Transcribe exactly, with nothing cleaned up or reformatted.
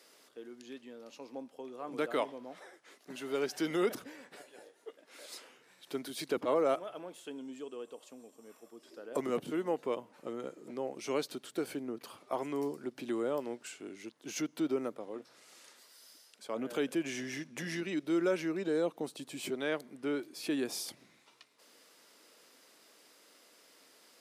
Ce serait l'objet d'un changement de programme au D'accord. dernier moment. Donc je vais rester neutre. Je donne tout de suite la parole à... À moins, à moins que ce soit une mesure de rétorsion contre mes propos tout à l'heure. Oh, mais absolument pas. Euh, non, je reste tout à fait neutre. Arnaud Le Pilouer, donc je, je, je te donne la parole. Sur la neutralité euh... du, du jury, de la jury d'ailleurs constitutionnelle de C I S.